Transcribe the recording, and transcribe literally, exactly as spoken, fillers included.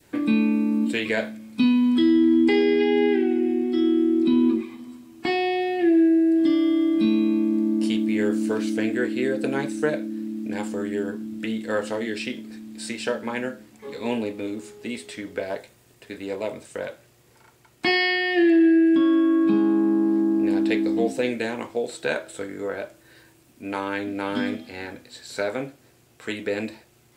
So you got keep your first finger here at the ninth fret. Now for your B or sorry your C sharp minor, you only move these two back to the eleventh fret. Now take the whole thing down a whole step, so you're at nine, nine, and seven. Pre-bend